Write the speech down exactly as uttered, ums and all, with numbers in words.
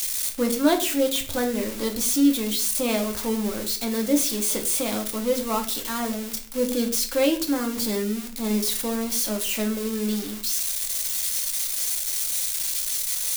With much rich plunder the besiegers sailed homewards, and Odysseus set sail for his rocky island, with its great mountain and its forests of trembling leaves.